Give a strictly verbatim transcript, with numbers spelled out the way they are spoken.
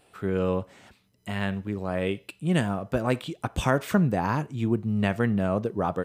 crew. And we like, you know, but like apart from that, you would never know that Robert